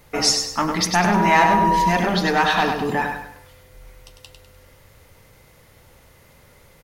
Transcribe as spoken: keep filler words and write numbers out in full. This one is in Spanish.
aunque está rodeado de cerros de baja altura.